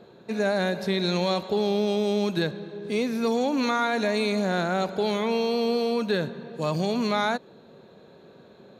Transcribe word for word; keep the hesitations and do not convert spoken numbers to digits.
ذات الوقود إذ هم عليها قعود وهم على